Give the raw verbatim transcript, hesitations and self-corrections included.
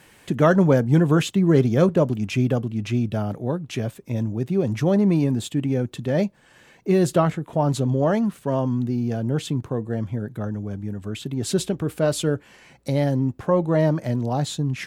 To Gardner Webb University Radio, W G W G dot org. Jeff N. with you. And joining me in the studio today is Doctor Kwanzaa Moring from the uh, nursing program here at Gardner Webb University, assistant professor and program and licensure